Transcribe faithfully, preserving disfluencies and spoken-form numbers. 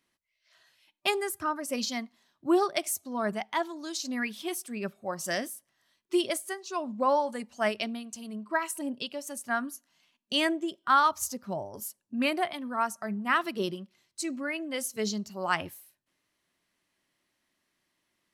In this conversation, we'll explore the evolutionary history of horses, the essential role they play in maintaining grassland ecosystems, and the obstacles Manda and Ross are navigating to bring this vision to life.